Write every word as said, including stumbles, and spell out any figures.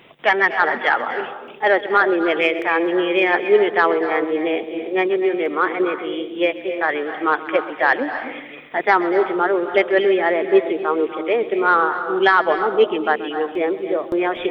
ကဏ္ဍထားလာကြပါပြီအဲ့တော့ကျွန်မအနေနဲ့လည်းဒါငငယ်တွေကမြို့နယ်တာဝန်ခံအနေနဲ့ညညမြို့နယ်မှာ N L D ရဲ့ကိစ္စတွေကိုကျွန်မဖက်ပြီးသားလေအဲကြောင့်မလို့ကျွန်တော်တို့လက်တွဲလို့ရတဲ့ basic ကောင်းလို့ဖြစ်တယ်ကျွန်မမူလပေါ့နော်မိခင်ပါတီကိုပြန်ပြီးတော့ဝင်ရောက်